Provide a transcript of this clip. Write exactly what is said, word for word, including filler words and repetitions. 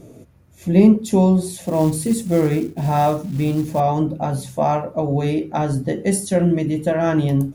Flint tools from Salisbury have been found as far away as the eastern Mediterranean.